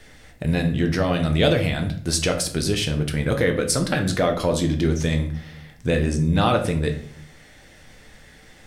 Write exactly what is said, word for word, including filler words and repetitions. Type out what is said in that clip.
And then you're drawing, on the other hand, this juxtaposition between, okay, but sometimes God calls you to do a thing that is not a thing that